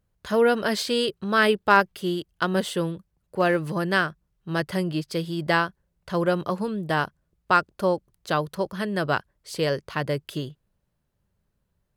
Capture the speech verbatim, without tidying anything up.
ꯊꯧꯔꯝ ꯑꯁꯤ ꯃꯥꯏ ꯄꯥꯛꯈꯤ ꯑꯃꯁꯨꯡ ꯀ꯭ꯋꯔꯚꯣꯅ ꯃꯊꯪꯒꯤ ꯆꯍꯤꯗ ꯊꯧꯔꯝ ꯑꯍꯨꯝꯗ ꯄꯥꯛꯊꯣꯛ ꯆꯥꯎꯊꯣꯛꯍꯟꯅꯕ ꯁꯦꯜ ꯊꯥꯗꯈꯤ꯫